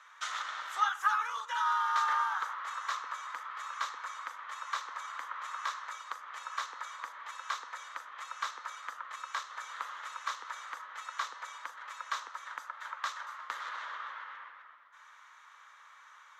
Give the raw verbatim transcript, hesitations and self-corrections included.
Forza Bruta!